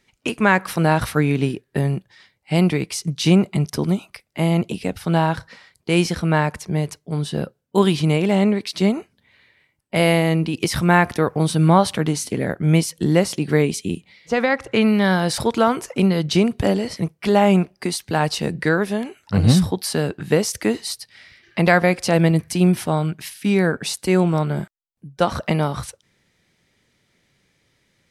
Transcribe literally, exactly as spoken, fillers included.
Ik maak vandaag voor jullie een Hendrick's Gin and Tonic. En ik heb vandaag deze gemaakt met onze originele Hendrick's Gin. En die is gemaakt door onze master distiller, Miss Leslie Gracie. Zij werkt in uh, Schotland, in de Gin Palace, een klein kustplaatsje Girvan, aan mm-hmm. de Schotse westkust. En daar werkt zij met een team van vier steelmannen, dag en nacht.